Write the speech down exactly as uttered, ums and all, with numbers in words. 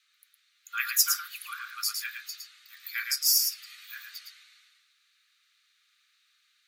Gleichzeitig war er Präsident der Kansas City Band.